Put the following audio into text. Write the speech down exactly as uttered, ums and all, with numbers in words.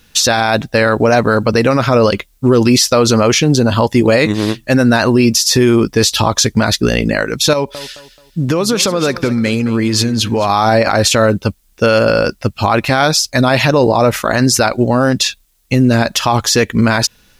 sad, they're whatever, but they don't know how to like release those emotions in a healthy way. Mm-hmm. And then that leads to this toxic masculinity narrative. So those are some of like the main reasons why I started the, the, the podcast. And I had a lot of friends that weren't in that toxic masculinity